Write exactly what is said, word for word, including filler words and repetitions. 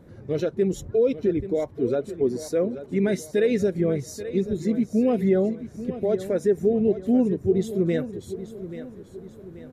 Nós já temos oito helicópteros à disposição e mais três aviões, inclusive com um avião que pode fazer voo noturno por instrumentos.